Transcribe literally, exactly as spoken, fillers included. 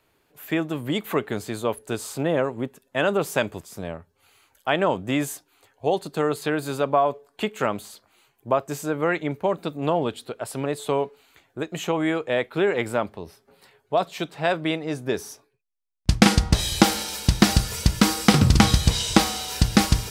fill the weak frequencies of the snare with another sampled snare. I know this whole tutorial series is about kick drums, but this is a very important knowledge to assimilate, so let me show you a clear example. What should have been is this.